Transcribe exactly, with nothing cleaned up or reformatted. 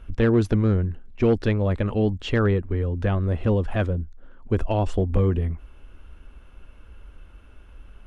There was the moon, jolting like an old chariot wheel down the hill of heaven, with awful boding.